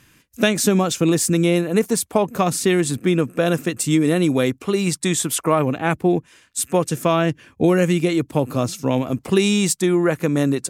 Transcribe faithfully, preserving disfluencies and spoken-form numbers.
Thanks so much for listening in. And if this podcast series has been of benefit to you in any way, please do subscribe on Apple, Spotify, or wherever you get your podcasts from. And please do recommend it to